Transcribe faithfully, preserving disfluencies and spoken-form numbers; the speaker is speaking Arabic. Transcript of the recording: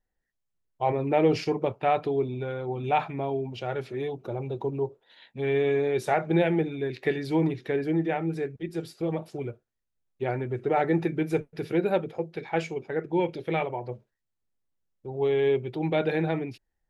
وعملنا له الشوربه بتاعته وال- واللحمه ومش عارف ايه والكلام ده كله. إيه، ساعات بنعمل الكاليزوني. الكاليزوني دي عامله زي البيتزا بس تبقى مقفوله. يعني بتبقى عجينه البيتزا بتفردها، بتحط الحشو والحاجات جوه، بتقفلها على بعضها، وبتقوم بقى دهنها من